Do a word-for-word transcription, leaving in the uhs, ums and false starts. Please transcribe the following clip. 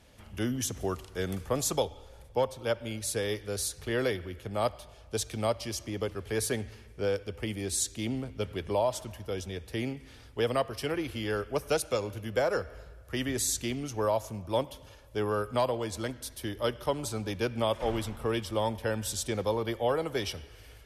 do support in principle. But let me say this clearly. We cannot, this cannot just be about replacing the, the previous scheme that we'd lost in two thousand eighteen. We have an opportunity here with this bill to do better. Previous schemes were often blunt. They were not always linked to outcomes, and they did not always encourage long-term sustainability or innovation.